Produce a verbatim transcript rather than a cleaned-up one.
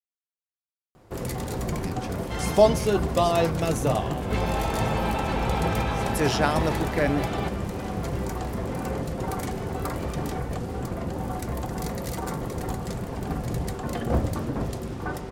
Sponsored by Mazar. Це žádné pukeny.